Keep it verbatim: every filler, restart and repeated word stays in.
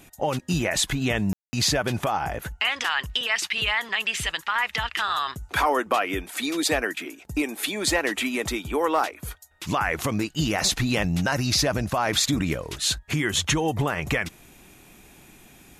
on E S P N ninety-seven point five. And on E S P N ninety-seven five dot com. Powered by Infuse Energy. Infuse energy into your life. Live from the E S P N ninety-seven point five studios, here's Joel Blank and